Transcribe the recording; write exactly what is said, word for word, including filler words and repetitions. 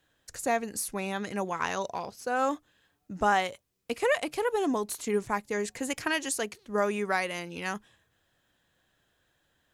because I haven't swam in a while also, but it could have it could have been a multitude of factors because it kind of just like throw you right in, you know.